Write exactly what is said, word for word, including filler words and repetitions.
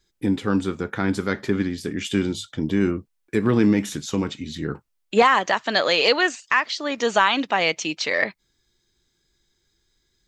in terms of the kinds of activities that your students can do, it really makes it so much easier. Yeah, definitely. It was actually designed by a teacher.